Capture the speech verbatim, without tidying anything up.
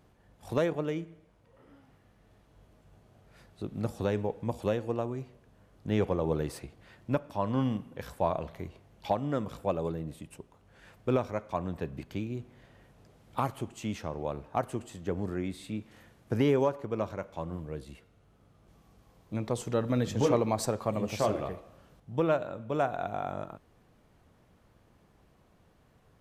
خدای غولوي نه خدای ما خدای غولوي نه یې غولولی سي نه قانون اخفال کوي قانون هم اخفالولی نشي څوک بالاخره قانون تطبیقیږي هر څوک چې ښاروال هر څوک چې جمهور رئیس شي په دې هېواد کې بالاخره قانون راځي نن تاسو ډاډمن یاست انشاءالله ما سره کار نه به ترسره کوئ بله بله